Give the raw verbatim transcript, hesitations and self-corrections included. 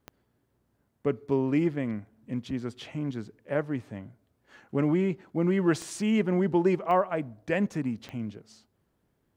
But believing in Jesus changes everything. When we, when we receive and we believe, our identity changes.